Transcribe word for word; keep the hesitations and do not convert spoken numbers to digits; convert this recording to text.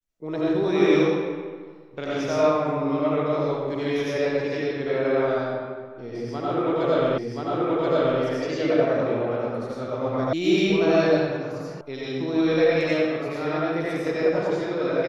un estudio realizado con, no recuerdo qué universidad de Chile, pero era, eh, si mal no recuerdo, si mal no recuerdo, la Universidad de Chile, y una de las, el estudio era que aproximadamente el setenta por ciento de la